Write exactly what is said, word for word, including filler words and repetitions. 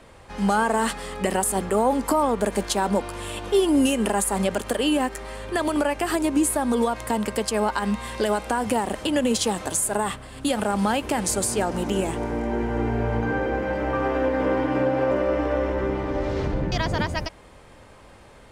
Marah dan rasa dongkol berkecamuk, ingin rasanya berteriak, namun mereka hanya bisa meluapkan kekecewaan lewat tagar Indonesia Terserah yang ramaikan sosial media. Rasa-rasa